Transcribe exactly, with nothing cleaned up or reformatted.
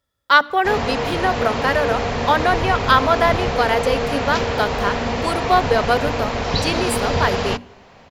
ଆପଣ ବିଭିନ୍ନ ପ୍ରକାରର ଅନନ୍ୟ ଆମଦାନି କରାଯାଇଥିବା ତଥା ପୂର୍ବ ବ୍ୟବହୃତ ଜିନିଷ ପାଇବେ ।